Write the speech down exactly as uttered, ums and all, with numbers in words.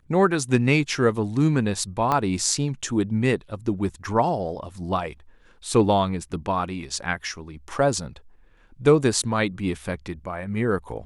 nor does the nature of a luminous body seem to admit of the withdrawal of light, so long as the body is actually present, though this might be effected by a miracle.